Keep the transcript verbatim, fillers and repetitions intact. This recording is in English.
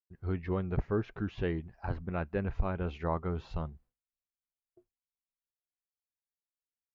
who joined the First Crusade, has been identified as Drogo's son.